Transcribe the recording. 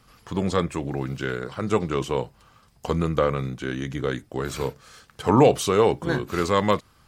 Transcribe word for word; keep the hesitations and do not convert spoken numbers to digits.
부동산 쪽으로 이제 한정져서 걷는다는 이제 얘기가 있고 해서 별로 없어요. 그, 네. 그래서 아마